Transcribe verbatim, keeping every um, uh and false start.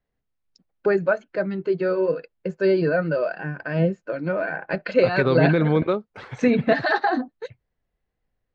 Pues básicamente yo estoy ayudando a, a esto, ¿no? A, a ¿A que crearla. domine el mundo? Sí.